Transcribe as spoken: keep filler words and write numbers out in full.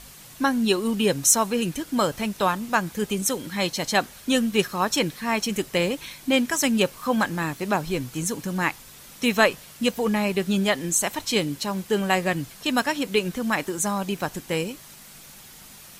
Mang nhiều ưu điểm so với hình thức mở thanh toán bằng thư tín dụng hay trả chậm, nhưng vì khó triển khai trên thực tế nên các doanh nghiệp không mặn mà với bảo hiểm tín dụng thương mại. Tuy vậy, nghiệp vụ này được nhìn nhận sẽ phát triển trong tương lai gần khi mà các hiệp định thương mại tự do đi vào thực tế.